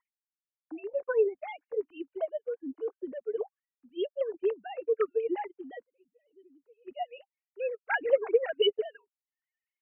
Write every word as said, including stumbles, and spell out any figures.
నిండిపోయిన టాక్సీకి ఫ్లేవర్ కోసం చూస్తున్నప్పుడు జీప్ నుంచి బయటకు వేలాడుతున్న డ్రైవర్ కానీ నేను పగలబడి నవ్వేశాను.